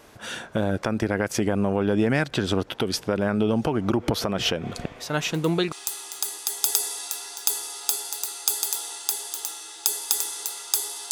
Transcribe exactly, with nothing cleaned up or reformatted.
eh, tanti ragazzi che hanno voglia di emergere, soprattutto vi state allenando da un po', che gruppo sta nascendo? Sta nascendo un bel